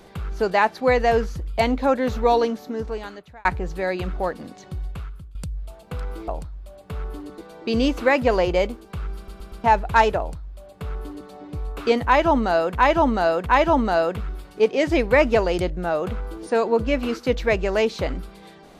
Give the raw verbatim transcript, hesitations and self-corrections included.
So that's where those encoders rolling smoothly on the track is very important. Beneath regulated, have idle. In idle mode, idle mode, idle mode, it is a regulated mode, so it will give you stitch regulation.